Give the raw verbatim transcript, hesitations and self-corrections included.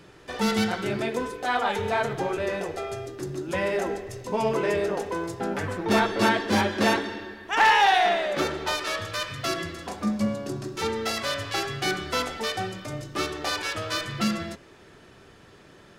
También me gusta bailar bolero, lero, bolero, con su guapachacha. ¡Hey!